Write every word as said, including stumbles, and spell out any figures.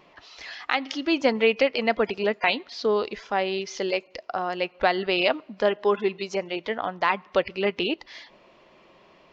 and it will be generated in a particular time. So if I select uh, like twelve A M, the report will be generated on that particular date.